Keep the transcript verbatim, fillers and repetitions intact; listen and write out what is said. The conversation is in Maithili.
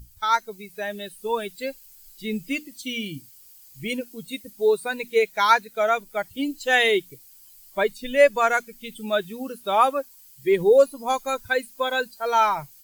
थाक विषय में सोचि चिंतित छी। बिन उचित पोषण के काज करब कठिन छैक। पछिले बरख किछु मजूर सब बेहोश भऽ कऽ खसि पड़ल छलाह।